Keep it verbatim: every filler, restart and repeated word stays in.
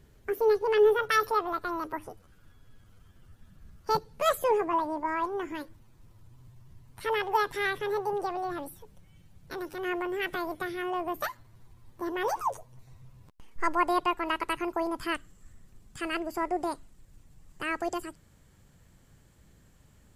অচিনাকি মানুহজন পাইছিলে বোলে কালি পঢ়ি সেইটো চুৰ হ'ব লাগিব অইন নহয় থানাত গৈ এফ আই আৰ এখনহে দিমগে বুলি ভাবিছো এনেকে নহ'ব নহয় আটাইকেইটা হাল লৈ গৈছে ধেমালি নেকি হ'ব দে তই কন্দা কটাখন কৰি নাথাক থানাত গোচৰটো দে তাৰ ওপৰতে থাক